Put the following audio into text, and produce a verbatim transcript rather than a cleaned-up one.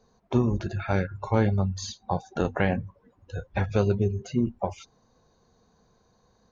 Due to the high requirements of the brand, the availability of